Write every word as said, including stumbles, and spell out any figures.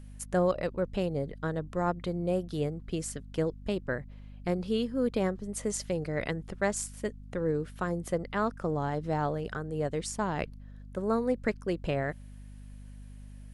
as though it were painted on a Brobdingnagian piece of gilt paper, and he who dampens his finger and thrusts it through finds an alkali valley on the other side. The lonely prickly pear